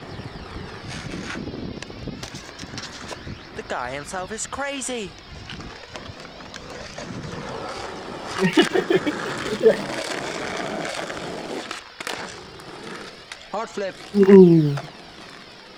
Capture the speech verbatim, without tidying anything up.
The guy himself is crazy. Hard flip. Ooh.